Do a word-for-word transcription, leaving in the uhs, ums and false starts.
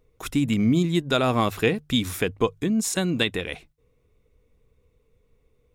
coûter des milliers de dollars en frais, puis vous ne faites pas une scène d'intérêt.